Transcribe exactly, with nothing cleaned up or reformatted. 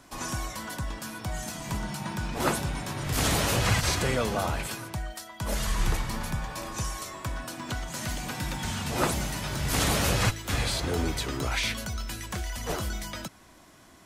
Stay alive. There's no need to rush.